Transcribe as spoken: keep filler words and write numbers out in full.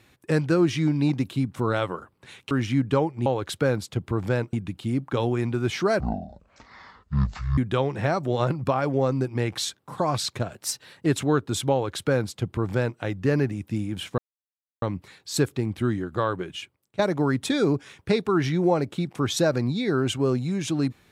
and those you need to keep forever. You don't need all expense to prevent need to keep, go into the shredder. If you don't have one, buy one that makes crosscuts. It's worth the small expense to prevent identity thieves from, from sifting through your garbage. Category two, papers you want to keep for seven years will usually